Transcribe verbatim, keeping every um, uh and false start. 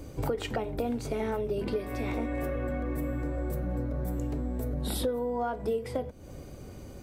कुछ कंटेंट्स हैं, हम देख लेते हैं। सो so, आप देख सकते